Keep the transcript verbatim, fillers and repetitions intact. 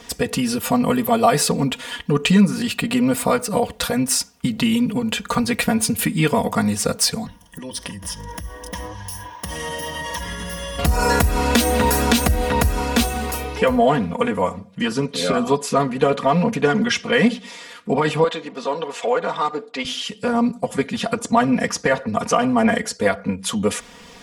Expertise von Oliver Leisse und notieren Sie sich gegebenenfalls auch Trends, Ideen und Konsequenzen für Ihre Organisation. Los geht's. Ja, moin, Oliver. Wir sind ja. sozusagen wieder dran und wieder im Gespräch, wobei ich heute die besondere Freude habe, dich ähm, auch wirklich als meinen Experten, als einen meiner Experten zu befragen.